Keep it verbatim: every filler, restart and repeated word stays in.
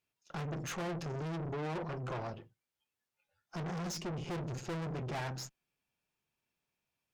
I've been trying to lean more on God. I'm asking Him to fill in the gaps